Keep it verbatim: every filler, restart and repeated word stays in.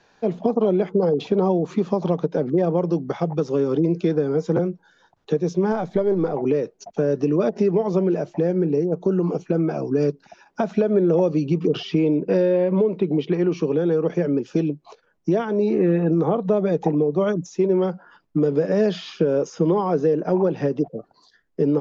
الفترة اللي احنا عايشينها وفي فترة كانت قبليها برضو بحبة صغيرين كده مثلا، كانت اسمها أفلام المقاولات. فدلوقتي معظم الأفلام اللي هي كلهم أفلام مقاولات، أفلام اللي هو بيجيب قرشين، آه، منتج مش لاقي له شغلانة يروح يعمل فيلم. يعني آه، النهاردة بقت الموضوع السينما ما بقاش آه، صناعة زي الأول هادفة.